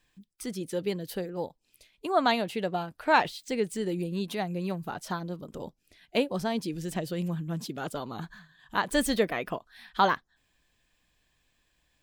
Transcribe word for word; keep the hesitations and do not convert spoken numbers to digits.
自己则变得脆弱。英文蛮有趣的吧？ Crush 这个字的原意居然跟用法差那么多。诶，我上一集不是才说英文很乱七八糟吗？啊，这次就改口。好啦，